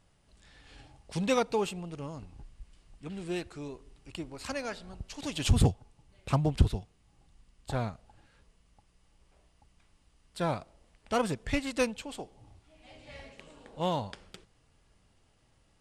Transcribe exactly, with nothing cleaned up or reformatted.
군대 갔다 오신 분들은 여러분 왜 그 이렇게 뭐 산에 가시면 초소 있죠, 초소. 단범 초소. 자, 자 따라보세요. 폐지된 초소. 어,